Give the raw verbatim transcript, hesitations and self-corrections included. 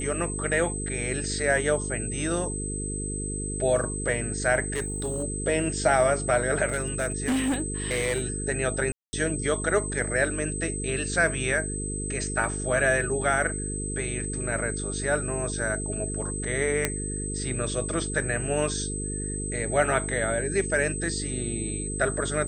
yo no creo que él se haya ofendido por pensar que tú pensabas, valga la redundancia, que él tenía otra intención. Yo creo que realmente él sabía que está fuera de lugar pedirte una red social, ¿no? O sea, como por qué, si nosotros tenemos, eh, bueno, a que a ver, es diferente si tal persona